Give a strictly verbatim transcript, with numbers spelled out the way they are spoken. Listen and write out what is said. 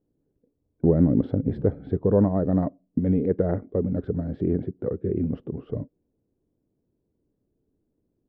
luennoimassa niistä. Se korona-aikana meni etätoiminnaksi, mä en siihen sitten oikein innostunut. Se on